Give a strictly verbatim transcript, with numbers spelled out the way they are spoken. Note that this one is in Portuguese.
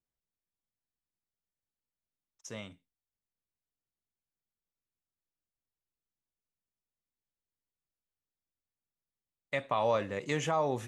Sim. Epá, olha, eu já ouvi.